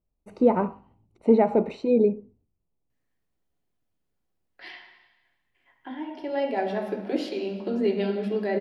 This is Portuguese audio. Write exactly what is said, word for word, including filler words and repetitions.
Esquiar. Você já foi pro Chile? Ai, que legal. Já fui pro Chile, inclusive, é um dos lugares